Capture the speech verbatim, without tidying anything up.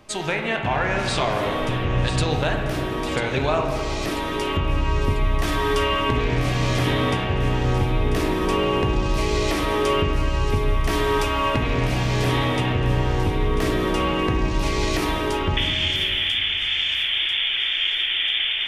Castlevania Aria of Sorrow. Until then, fare thee well.